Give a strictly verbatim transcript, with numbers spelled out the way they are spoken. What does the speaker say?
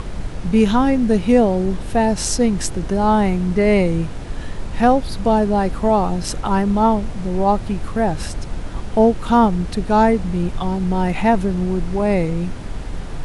Behind the hill fast sinks the dying day. Helped by thy cross, I mount the rocky crest. O come to guide me on my heavenward way.